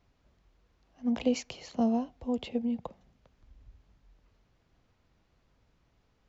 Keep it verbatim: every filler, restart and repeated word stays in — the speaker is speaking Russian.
английские слова по учебнику